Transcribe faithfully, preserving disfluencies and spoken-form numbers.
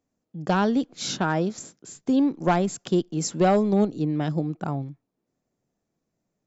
Garlic Chives Steamed Rice Cake is well known in my hometown